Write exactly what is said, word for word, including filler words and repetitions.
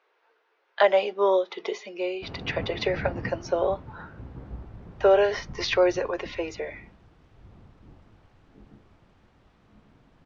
Unable to disengage the trajector from the console, Thoros destroys it with a phaser.